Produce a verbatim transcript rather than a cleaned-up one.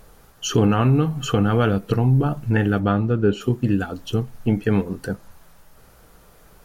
Suo nonno suonava la tromba nella banda del suo villaggio in Piemonte.